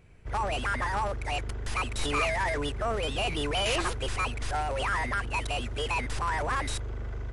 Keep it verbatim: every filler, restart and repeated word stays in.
Going on a road trip, fancy where are we going anyway? Besides, so we are not getting beaten for once.